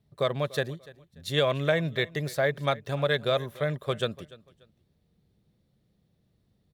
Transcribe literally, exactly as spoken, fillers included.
କର୍ମଚାରୀ ଯିଏ online dating side ମାଧ୍ୟମରେ ଗର୍ଲଫ୍ରେଣ୍ଡ୍ ଖୋଜନ୍ତି ।